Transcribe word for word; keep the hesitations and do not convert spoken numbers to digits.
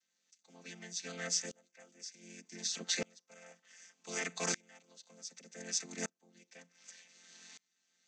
Como bien mencionas, el alcalde sí dio instrucciones para poder coordinarnos con la Secretaría de Seguridad Pública.